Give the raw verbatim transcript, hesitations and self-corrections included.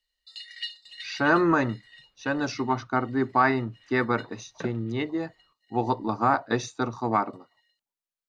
Шӗммӗн ҫӗнӗ Шупашкарти пайӗн тепӗр ӗҫченне те вӑхӑтлӑха ӗҫсӗр хӑварнӑ.